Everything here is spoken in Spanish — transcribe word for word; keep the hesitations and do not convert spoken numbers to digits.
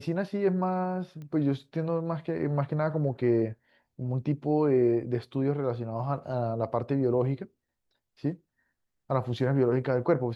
medicina sí es más, pues yo entiendo más que, más que nada como que un tipo de, de estudios relacionados a, a la parte biológica, ¿sí? A las funciones biológicas del cuerpo.